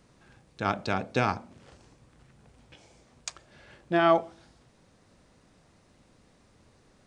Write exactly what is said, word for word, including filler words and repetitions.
dot, dot, dot. Now,